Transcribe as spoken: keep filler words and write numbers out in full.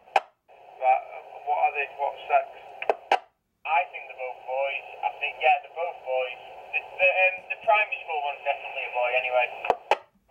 But what are they? What sex? I think they're both boys. I think, yeah, they're both boys. The, the, um, the primary school one's definitely a boy anyway.